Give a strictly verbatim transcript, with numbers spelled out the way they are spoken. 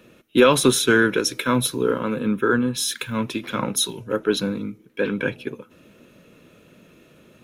He also served as a councillor on the Inverness County Council, representing Benbecula.